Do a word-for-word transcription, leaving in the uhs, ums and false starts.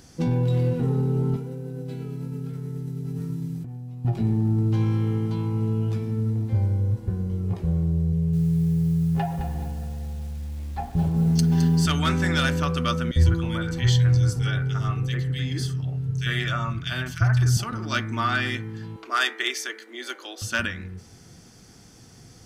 So one thing that I felt about the musical meditations is that um, they can be useful. They, um, and in fact, it's sort of like my my basic musical setting.